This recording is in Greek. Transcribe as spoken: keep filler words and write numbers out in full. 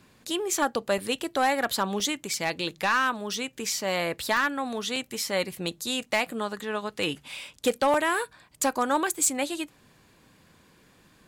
Κίνησα το παιδί και το έγραψα, μου ζήτησε αγγλικά, μου ζήτησε πιάνο, μου ζήτησε ρυθμική, τέκνο, δεν ξέρω εγώ τι. Και τώρα τσακωνόμαστε συνέχεια γιατί